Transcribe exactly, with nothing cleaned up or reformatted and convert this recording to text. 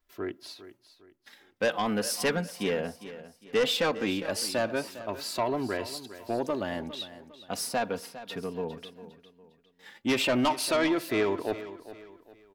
fruits. But on the seventh year there shall be a Sabbath of solemn rest for the land, a Sabbath to the Lord. You shall not sow your field or